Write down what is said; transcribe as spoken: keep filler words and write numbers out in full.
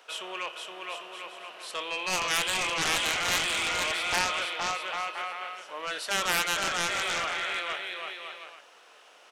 رسوله صلى الله عليه وعلى آله وأصحابه ومن سار على نهجه